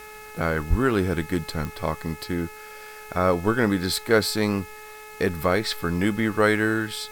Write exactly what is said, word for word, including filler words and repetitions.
I really had a good time talking to. Uh, we're going to be discussing advice for newbie writers